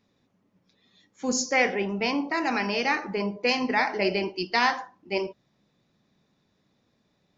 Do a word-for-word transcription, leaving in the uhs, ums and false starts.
Fuster reinventa la manera d'entendre la identitat, d'entendre